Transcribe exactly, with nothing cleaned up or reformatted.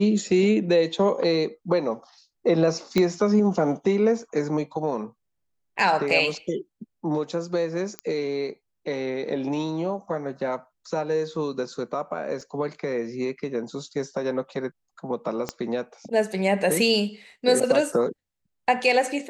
Y sí, de hecho, eh, bueno, en las fiestas infantiles es muy común. Ah, ok. Digamos que muchas veces eh, eh, el niño cuando ya sale de su, de su etapa es como el que decide que ya en sus fiestas ya no quiere como tal las piñatas, Las piñatas, ¿sí? sí. Nosotros Exacto. aquí a las fiestas